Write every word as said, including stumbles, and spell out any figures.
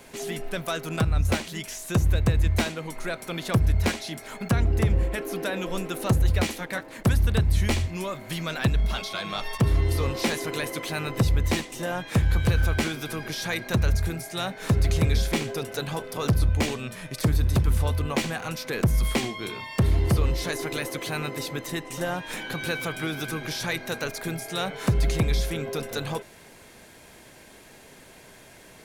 Sleep, weil du dann am Sack liegst. Sister, der dir deine Hook rappt und dich auf den Takt schiebt. Und dank dem hättest du deine Runde fast nicht ganz verkackt. Wüsste der Typ nur, wie man eine Punchline macht. So einen Scheiß vergleichst du kleiner dich mit Hitler. Komplett verblödet und gescheitert als Künstler. Die Klinge schwingt und dein Haupt rollt zu Boden. Ich töte dich, bevor du noch mehr anstellst, du Vogel. So einen Scheiß vergleichst du kleiner dich mit Hitler. Komplett verblödet und gescheitert als Künstler. Die Klinge schwingt und dein Haupt